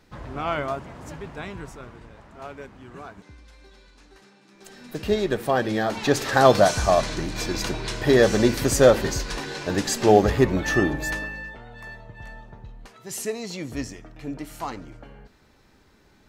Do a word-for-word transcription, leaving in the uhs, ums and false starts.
No, I, it's a bit dangerous over there. No, that, you're right. The key to finding out just how that heart beats is to peer beneath the surface and explore the hidden truths. The cities you visit can define you.